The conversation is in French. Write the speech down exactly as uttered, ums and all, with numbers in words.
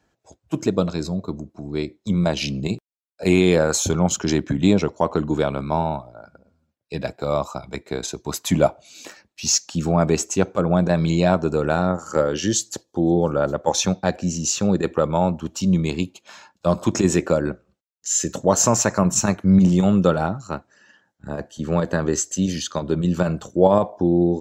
pour toutes les bonnes raisons que vous pouvez imaginer. Et euh, selon ce que j'ai pu lire, je crois que le gouvernement euh, est d'accord avec euh, ce postulat, puisqu'ils vont investir pas loin d'un milliard de dollars euh, juste pour la, la portion acquisition et déploiement d'outils numériques dans toutes les écoles. C'est trois cent cinquante-cinq millions de dollars euh, qui vont être investis jusqu'en deux mille vingt-trois pour